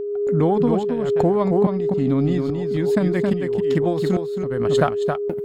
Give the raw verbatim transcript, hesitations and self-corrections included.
労働者や港湾コミュニティのニーズを優先できるよう希望すると述べました。